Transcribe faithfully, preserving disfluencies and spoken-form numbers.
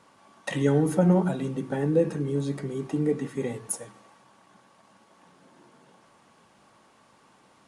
Trionfano all'Independent Music Meeting di Firenze.